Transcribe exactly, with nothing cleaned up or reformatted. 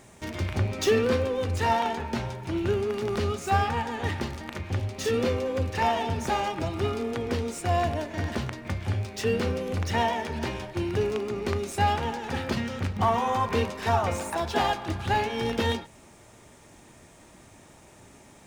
Two times a loser, two times I'm a loser, two times a loser, all because I tried to play the